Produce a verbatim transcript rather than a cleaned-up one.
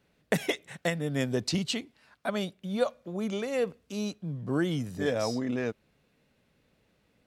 And then in the teaching, I mean, you, we live, eat, and breathe this. Yeah, we live.